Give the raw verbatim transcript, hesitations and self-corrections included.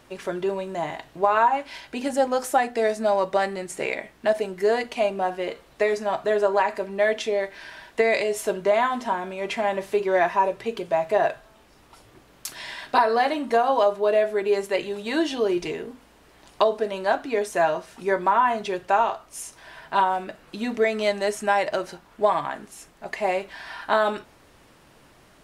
from doing that. Why? Because it looks like there's no abundance there. Nothing good came of it. There's no there's a lack of nurture. There is some downtime and you're trying to figure out how to pick it back up. By letting go of whatever it is that you usually do, opening up yourself, your mind, your thoughts, um, you bring in this Knight of Wands, okay? Um,